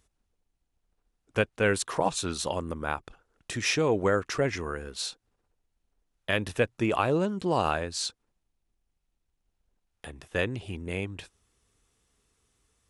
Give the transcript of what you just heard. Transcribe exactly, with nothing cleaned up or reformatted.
that there's crosses on the map to show where treasure is, and that the island lies. And then he named